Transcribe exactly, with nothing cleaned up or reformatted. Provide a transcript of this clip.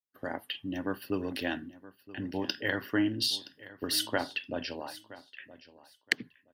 Craft never flew again, and both airframes were scrapped by July.